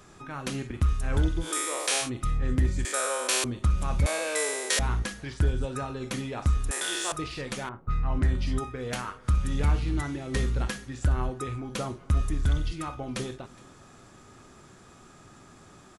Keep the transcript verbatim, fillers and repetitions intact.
Calibre é o do nome, M C pelo nome, favela é lugar, tristezas e alegrias, tem que saber chegar, aumente o B A, viaje na minha letra, vista ao bermudão, o pisante e a bombeta.